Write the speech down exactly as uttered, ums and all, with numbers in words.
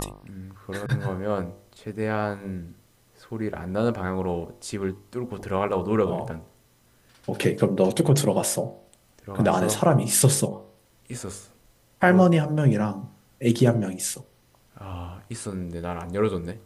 같아. 음, 그런 거면 최대한 소리를 안 나는 방향으로 집을 뚫고 들어가려고 노력을 어, 일단 오케이. 그럼 너 뚫고 들어갔어. 근데 안에 들어가서 사람이 있었어. 있었어. 그럼 할머니 한 명이랑 애기 한 명 있어. 아 있었는데 날 안 열어줬네.